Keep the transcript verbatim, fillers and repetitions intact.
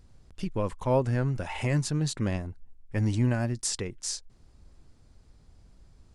People have called him the handsomest man in the United States.